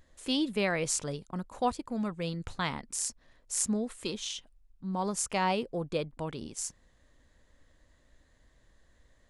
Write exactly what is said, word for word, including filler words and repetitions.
feed variously on aquatic or marine plants, small fish, molluscae or dead bodies.